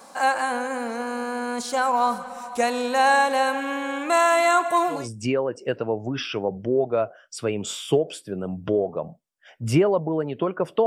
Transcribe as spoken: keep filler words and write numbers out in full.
Сделать этого высшего Бога своим собственным Богом. Дело было не только в том,